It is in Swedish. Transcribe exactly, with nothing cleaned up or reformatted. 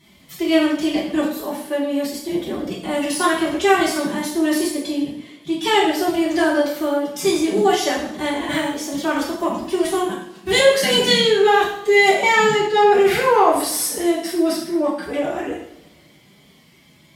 Tillgång till ett brottsoffer med oss i studion. Det är Rossana Campochiani som är stora syster till Ricardo som blev dödad för tio år sedan här i centrala Stockholm, Kungsholmen. Vi har också intervjuat en av R A Vs två språkrör.